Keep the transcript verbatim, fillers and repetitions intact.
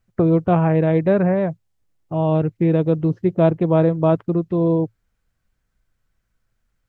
Toyota high rider है। और फिर अगर दूसरी कार के बारे में बात करूँ तो